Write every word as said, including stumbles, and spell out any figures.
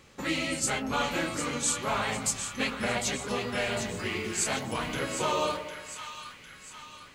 Reads and Mother Goose rhymes make magical memories and wonderful